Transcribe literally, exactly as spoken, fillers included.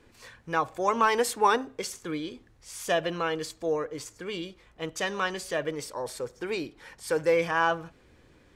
Now four minus one is three, seven minus four is three, and ten minus seven is also three. So they have